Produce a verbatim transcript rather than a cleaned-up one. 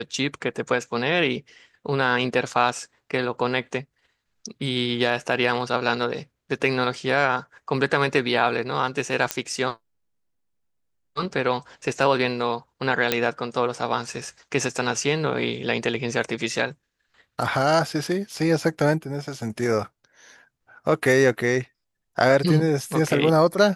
chip que te puedes poner y una interfaz que lo conecte y ya estaríamos hablando de, de tecnología completamente viable, ¿no? Antes era ficción, pero se está volviendo una realidad con todos los avances que se están haciendo y la inteligencia artificial. Ajá, sí, sí, sí, exactamente en ese sentido. Ok, ok. A ver, ¿tienes, ¿tienes Ok, alguna otra?